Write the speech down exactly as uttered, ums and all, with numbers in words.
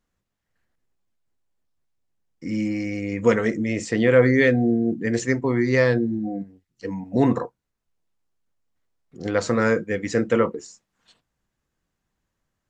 Y bueno, mi, mi señora vive en, en ese tiempo vivía en, en Munro, en la zona de, de Vicente López.